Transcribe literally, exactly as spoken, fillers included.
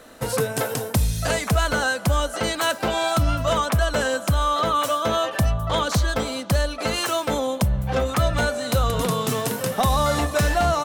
ای فلک بازی نکن با دل زارم، عاشقی دلگیرم و دورم از یارم. های بلا